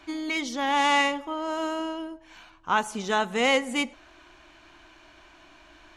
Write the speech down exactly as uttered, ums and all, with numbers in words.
légère. Ah, si j'avais été